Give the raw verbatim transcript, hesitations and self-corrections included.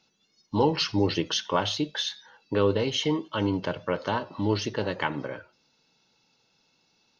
Molts músics clàssics gaudeixen en interpretar música de cambra.